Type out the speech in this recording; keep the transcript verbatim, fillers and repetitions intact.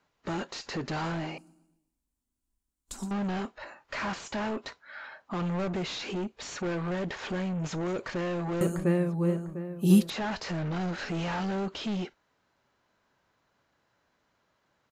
but to die. Torn up, cast out, on rubbish heaps where red flames work their will, work their will. Each atom of the aloe keep.